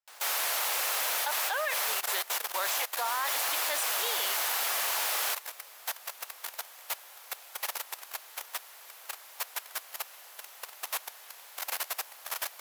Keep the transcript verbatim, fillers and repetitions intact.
A third reason to worship God is because He